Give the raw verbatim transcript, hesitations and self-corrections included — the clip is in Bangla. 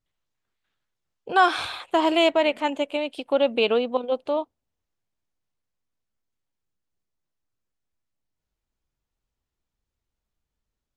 না, তাহলে এবার এখান থেকে আমি কি করে বেরোই বলো তো?